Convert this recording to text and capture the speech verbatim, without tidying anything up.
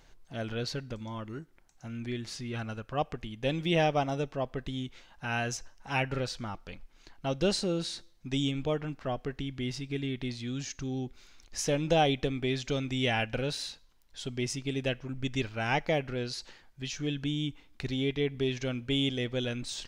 I'll reset the model and we'll see another property. Then we have another property as address mapping. Now this is the important property. Basically it is used to send the item based on the address. So basically that will be the rack address, which will be created based on bay, label and